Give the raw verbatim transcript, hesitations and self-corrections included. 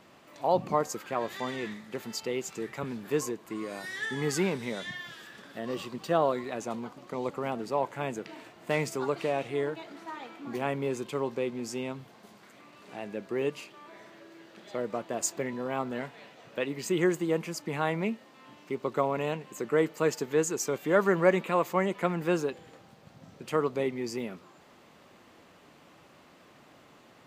all parts of California and different states to come and visit the, uh, the museum here. And as you can tell, as I'm going to look around, there's all kinds of things to look at here. Behind me is the Turtle Bay Museum and the bridge. Sorry about that spinning around there. But you can see here's the entrance behind me. People going in. It's a great place to visit. So if you're ever in Redding, California, come and visit the Turtle Bay Museum.